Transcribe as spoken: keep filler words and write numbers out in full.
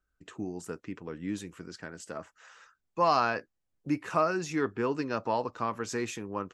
tools that people are using for this kind of stuff. But because you're building up all the conversation in one